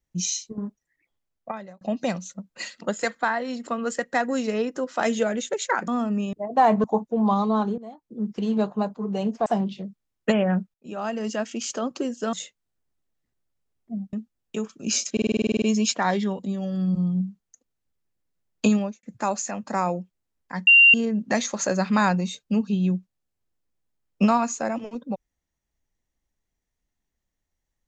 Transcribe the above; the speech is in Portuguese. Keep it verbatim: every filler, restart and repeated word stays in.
Ixi, olha, compensa. Você faz quando você pega o jeito, faz de olhos fechados. Ame. Verdade, do corpo humano ali, né? Incrível como é por dentro, bastante. É. E olha, eu já fiz tantos anos. Eu fiz estágio em um em um hospital central aqui das Forças Armadas, no Rio. Nossa, era muito bom.